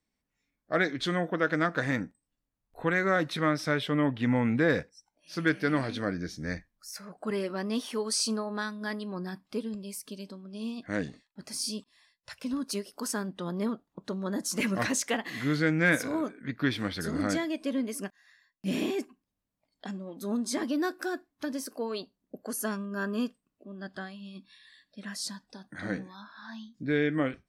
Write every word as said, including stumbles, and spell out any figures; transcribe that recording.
あれ、うちの子だけなんか変。これが一番最初の疑問で、すべての始まりですね。そう、これはね、表紙の漫画にもなってるんですけれどもね。はい。私、竹野内由紀子さんとはね、お友達で昔から。偶然ね、びっくりしましたけど。存じ上げてるんですが、はい、ね、あの、存じ上げなかったです。こう、お子さんがね、こんな大変でいらっしゃったっていうのは。はい。はい、で、まあ、